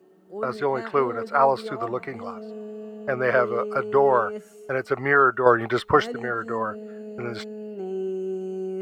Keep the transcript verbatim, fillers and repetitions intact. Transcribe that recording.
That's the only clue, and it's Alice Through the Looking Glass. And they have a, a door, and it's a mirror door, and you just push the mirror door, and then just